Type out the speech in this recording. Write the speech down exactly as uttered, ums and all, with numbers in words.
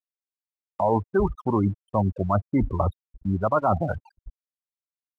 Els seus fruits són comestibles i, de vegades,